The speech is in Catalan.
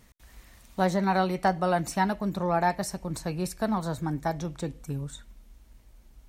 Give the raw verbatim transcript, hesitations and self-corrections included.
La Generalitat Valenciana controlarà que s'aconseguisquen els esmentats objectius.